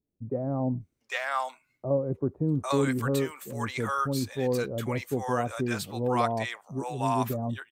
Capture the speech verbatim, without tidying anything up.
down. Down. Oh, if we're tuned forty, oh, if we're tuned forty hertz and it's a twenty-four decibel per octave roll off, you're,